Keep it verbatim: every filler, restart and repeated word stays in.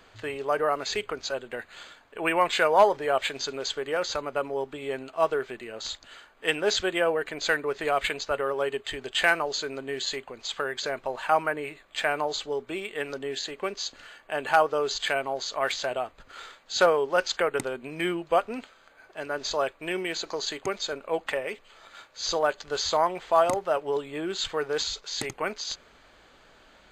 the Lightorama Sequence Editor. We won't show all of the options in this video, some of them will be in other videos. In this video we're concerned with the options that are related to the channels in the new sequence. For example, how many channels will be in the new sequence and how those channels are set up. So let's go to the New button and then select New Musical Sequence and OK. Select the song file that we'll use for this sequence.